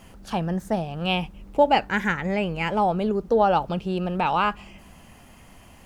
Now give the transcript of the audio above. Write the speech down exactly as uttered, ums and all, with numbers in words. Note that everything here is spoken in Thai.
ไขมันแฝงไงพวกแบบอาหารอะไรอย่างเงี้ยเราไม่รู้ตัวหรอกบางทีมันแบบว่า